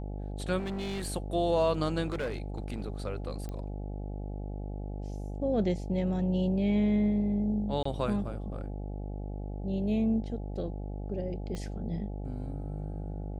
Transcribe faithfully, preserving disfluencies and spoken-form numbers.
ちなみにそこは何年ぐらいご勤続されたんですか？そうですね、まあにねん、ああ、はいはいはい。にねんちょっとぐらいですかね。うーん。